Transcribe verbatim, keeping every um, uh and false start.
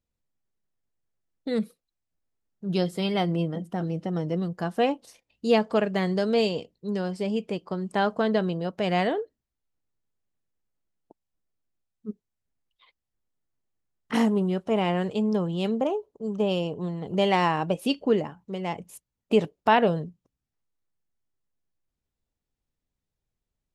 Mm, Yo estoy en las mismas, también tomándome un café y acordándome, no sé si te he contado cuando a mí me operaron. A mí me operaron en noviembre de, un- de la vesícula, me la extirparon.